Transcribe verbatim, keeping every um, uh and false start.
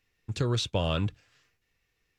to respond.